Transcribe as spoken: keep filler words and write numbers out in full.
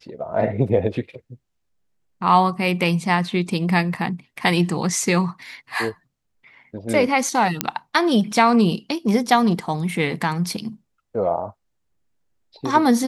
解吧，哎，你还去看。好，我可以等一下去听看看，看你多秀。就就是这也太帅了吧！啊，你教你，诶，你是教你同学钢琴？对吧？其实哦他们是